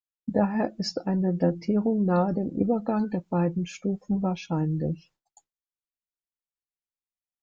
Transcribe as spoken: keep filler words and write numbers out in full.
Daher ist eine Datierung nahe dem Übergang der beiden Stufen wahrscheinlich.